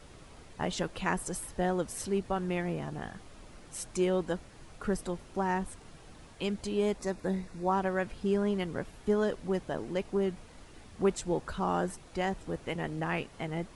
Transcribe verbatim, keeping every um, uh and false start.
I shall cast a spell of sleep on Mariana, steal the crystal flask, empty it of the water of healing, and refill it with a liquid which will cause death within a night and a